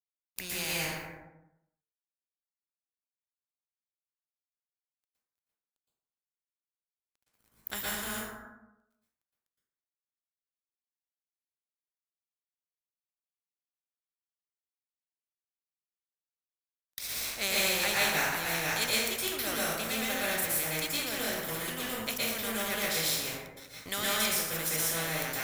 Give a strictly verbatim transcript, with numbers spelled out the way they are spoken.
piel, ajá, eh, ahí va, ahí va. El título, dime para el título del currículum es tu nombre y apellido, no es profesora de